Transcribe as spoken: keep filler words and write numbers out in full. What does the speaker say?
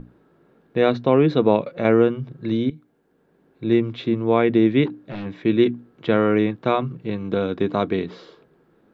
There are stories about Aaron Lee, Lim Chee Wai David and Philip Jeyaretnam in the database.